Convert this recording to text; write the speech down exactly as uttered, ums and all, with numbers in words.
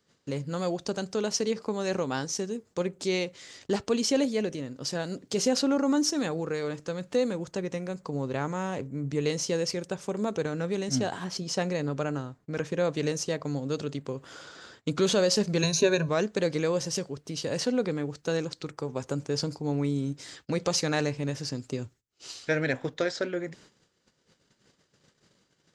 les- No me gusta tanto las series como de romance, te- porque las policiales ya lo tienen. O sea, n- que sea solo romance me aburre, honestamente. Me gusta que tengan como drama, eh, violencia de cierta forma, pero no violencia, Mm. ah, sí, sangre, no, para nada. Me refiero a violencia como de otro tipo. Incluso a veces violencia verbal, pero que luego se hace justicia. Eso es lo que me gusta de los turcos bastante. Son como muy, muy pasionales en ese sentido. Claro, mira, justo eso es lo que